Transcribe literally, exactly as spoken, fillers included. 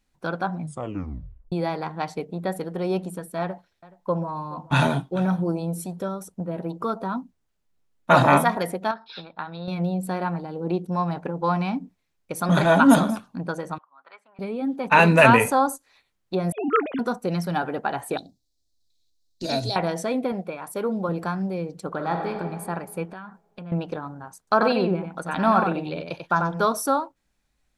tortas me Salud. vida, las galletitas. El otro día quise hacer como unos budincitos de ricota. Bueno, esas Ajá, recetas que a mí en Instagram el algoritmo me propone, que son tres pasos. ajá. Entonces son como tres ingredientes, tres Ándale. pasos, y en cinco minutos tenés una preparación. Y Claro. claro, yo intenté hacer un volcán de chocolate con esa receta en el microondas. Horrible, o sea, no horrible, espantoso.